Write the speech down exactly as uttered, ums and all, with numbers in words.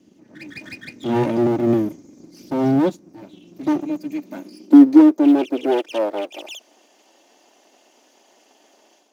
tiga koma tujuh hektar.